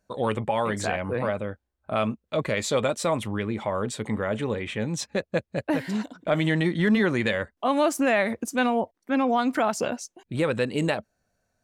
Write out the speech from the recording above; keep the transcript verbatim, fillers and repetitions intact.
or the bar exactly. exam rather. Um, okay, so that sounds really hard. So congratulations. I mean, you're ne- you're nearly there. Almost there. It's been a it's been a long process. Yeah, but then in that